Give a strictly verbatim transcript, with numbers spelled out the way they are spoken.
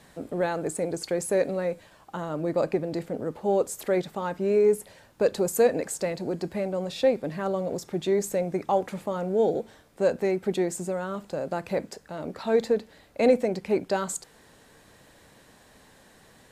Around this industry, certainly um, we got given different reports, three to five years, but to a certain extent it would depend on the sheep and how long it was producing the ultrafine wool that the producers are after. They're kept um, coated, anything to keep dust